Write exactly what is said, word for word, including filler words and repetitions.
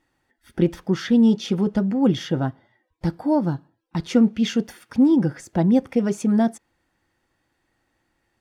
в предвкушении чего-то большего, такого, о чем пишут в книгах с пометкой восемнадцать.